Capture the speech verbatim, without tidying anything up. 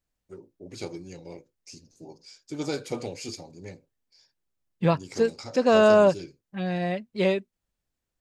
我不晓得你有没有听过，这个在传统市场里面有啊，这这个呃也